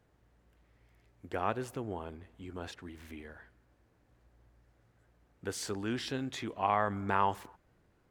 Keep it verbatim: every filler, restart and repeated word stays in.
God is the one you must revere. The solution to our mouth